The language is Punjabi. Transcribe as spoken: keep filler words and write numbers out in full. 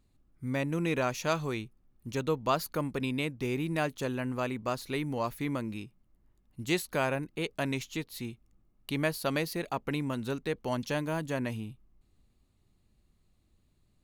ਮੈਨੂੰ ਨਿਰਾਸ਼ਾ ਹੋਈ ਜਦੋਂ ਬੱਸ ਕੰਪਨੀ ਨੇ ਦੇਰੀ ਨਾਲ ਚੱਲਣ ਵਾਲੀ ਬੱਸ ਲਈ ਮੁਆਫ਼ੀ ਮੰਗੀ, ਜਿਸ ਕਾਰਨ ਇਹ ਅਨਿਸ਼ਚਿਤ ਸੀ ਕਿ ਮੈਂ ਸਮੇਂ ਸਿਰ ਆਪਣੀ ਮੰਜ਼ਿਲ 'ਤੇ ਪਹੁੰਚਾਂਗਾ ਜਾਂ ਨਹੀਂ।